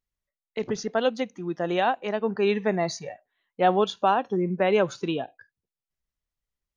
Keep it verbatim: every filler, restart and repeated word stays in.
El principal objectiu italià era conquerir Venècia, llavors part de l'Imperi Austríac.